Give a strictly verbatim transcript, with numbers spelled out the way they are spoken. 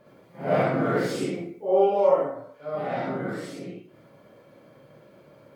have mercy. O Lord, have mercy.